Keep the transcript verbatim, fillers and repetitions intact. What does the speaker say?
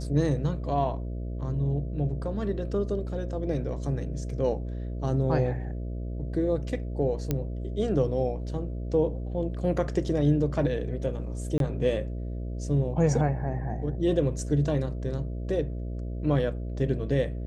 ですね、なんか、あの、まあ、僕あまりレトルトのカレー食べないんでわかんないんですけど、あの、はいはいはい。僕は結構そのインドのちゃんと本本格的なインドカレーみたいなのが好きなんで、そのそれはいはいはいはいはい。を家でも作りたいなってなって、まあやってるので、